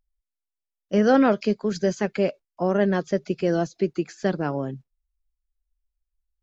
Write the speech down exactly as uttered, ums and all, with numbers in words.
Edonork ikus dezake horren atzetik edo azpitik zer dagoen.